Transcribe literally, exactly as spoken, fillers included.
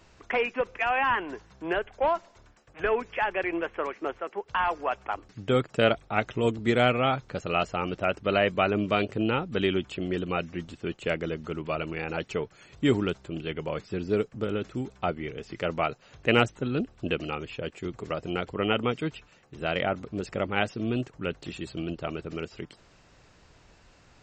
ከኢትዮጵያውያን ነጥቆ ለውጭ ሀገር ኢንቨስተሮች መስጠቱ አያዋጣም። ዶክተር አክሎግ ቢራራ ከሰላሳ ዓመታት በላይ በዓለም ባንክና በሌሎችም የልማት ድርጅቶች ያገለገሉ ባለሙያ ናቸው። የሁለቱም ዘገባዎች ዝርዝር በዕለቱ አብይ ርዕስ ይቀርባል። ጤና ይስጥልን፣ እንደምናመሻችሁ ክቡራትና ክቡራን አድማጮች የዛሬ አርብ መስከረም ሀያ ስምንት ሁለት ሺህ ስምንት ዓመተ ምህረት ስርጭት